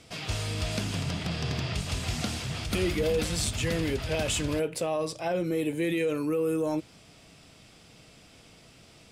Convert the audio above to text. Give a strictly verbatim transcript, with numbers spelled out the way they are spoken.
Hey guys, this is Jeremy with Passion Reptiles. I haven't made a video in a really long